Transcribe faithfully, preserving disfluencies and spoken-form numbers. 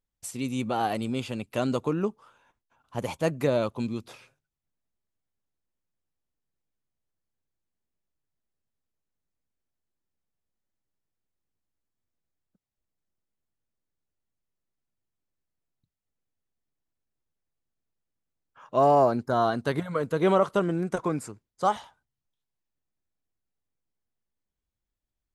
ثري دي بقى، انيميشن، الكلام ده كله، هتحتاج آه، كمبيوتر. اه، انت انت جيمر، انت جيمر اكتر من ان انت كونسول، صح؟